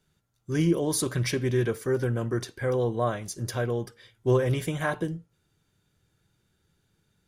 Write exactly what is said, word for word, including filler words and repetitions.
Lee also contributed a further number to Parallel Lines entitled Will Anything Happen?